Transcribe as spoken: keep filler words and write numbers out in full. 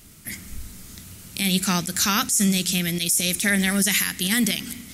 And he called the cops, and they came and they saved her, and there was a happy ending.